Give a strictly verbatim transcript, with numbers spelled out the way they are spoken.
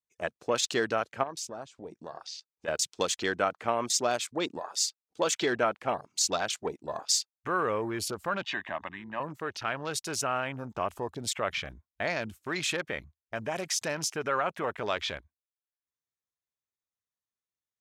at plushcare.com slash weight loss. That's plushcare.com slash weight loss. plushcare.com slash weight loss. Burrow is a furniture company known for timeless design and thoughtful construction, and free shipping, and that extends to their outdoor collection.